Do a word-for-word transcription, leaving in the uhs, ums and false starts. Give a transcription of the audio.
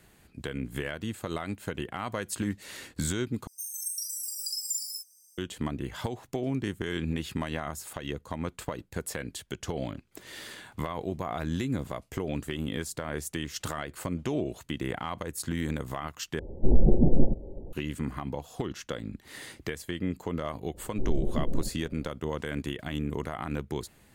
Denn Verdi verlangt für die Arbeitslü sieben man die Hauchbohn, die will nicht mal ja als vier Komma zwei Prozent betonen. War ober Linge war plont wegen ist, da ist die Streik von Doch, wie die Arbeitslü in der Werkstatt Rieven Hamburg-Holstein. Deswegen konnte auch von Doch rapportieren, da dort denn die ein oder andere Bus